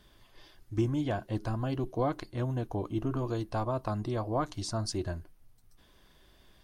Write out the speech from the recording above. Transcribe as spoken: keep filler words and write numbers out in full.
Bi mila eta hamahirukoak ehuneko hirurogeita bat handiagoak izan ziren.